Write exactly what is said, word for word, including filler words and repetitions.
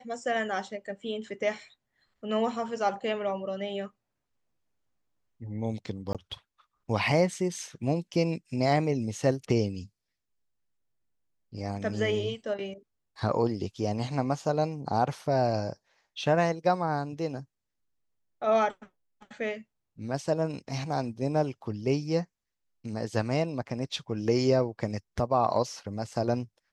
مثلا عشان كان فيه انفتاح، وان هو حافظ على القيم العمرانية. ممكن برضو. وحاسس ممكن نعمل مثال تاني طب زي يعني. ايه طيب؟ هقولك يعني احنا مثلا عارفة شارع الجامعة عندنا. اه، عارفاه. مثلا احنا عندنا الكلية م- زمان ما كانتش كلية وكانت تبع قصر مثلا،